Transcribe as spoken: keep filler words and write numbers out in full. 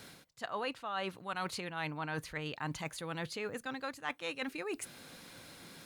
to oh eight five, one oh two nine, one oh three, and Texter one oh two is going to go to that gig in a few weeks.